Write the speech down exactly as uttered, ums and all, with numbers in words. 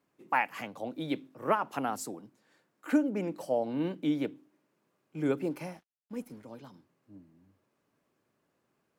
แปดแห่งของอียิปต์ราบพนาศูนย์เครื่องบินของอียิปต์เหลือเพียงแค่ไม่ถึงร้อยลำ